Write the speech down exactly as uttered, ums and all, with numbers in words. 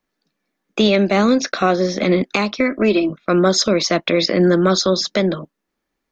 The imbalance causes an inaccurate reading from muscle receptors in the muscle spindle.